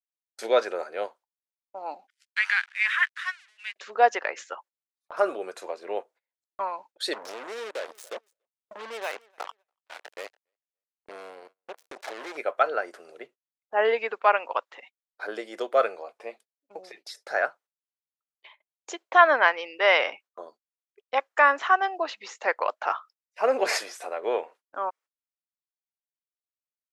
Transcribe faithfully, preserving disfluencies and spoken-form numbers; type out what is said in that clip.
두 가지로 나뉘어? 어. 그러니까 한, 한 몸에 두 가지가 있어. 한 몸에 두 가지로? 어. 혹시 무늬가 있어? 무늬가 있어. 네. 음, 달리기가 빨라 이 동물이? 달리기도 빠른 것 같아. 달리기도 빠른 것 같아? 혹시 음. 치타야? 치타는 아닌데 어. 약간 사는 곳이 비슷할 것 같아. 사는 곳이 비슷하다고? 어.